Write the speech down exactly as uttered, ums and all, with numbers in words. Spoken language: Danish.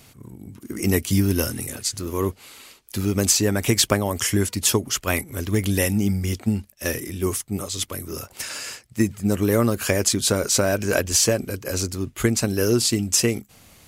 energiudladning, altså, du ved, hvor du, du ved, man siger, man kan ikke springe over en kløft i to spring, men du kan ikke lande i midten af i luften, og så springe videre. Det, når du laver noget kreativt, så, så er, det, er det sandt, at altså, du ved, Prince, han lavede sine ting